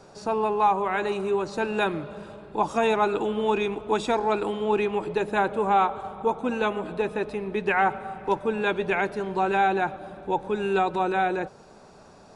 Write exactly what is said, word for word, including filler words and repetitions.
صلى الله عليه وسلم: وخير الأمور وشر الأمور محدثاتها، وكل محدثة بدعة، وكل بدعة ضلالة، وكل ضلالة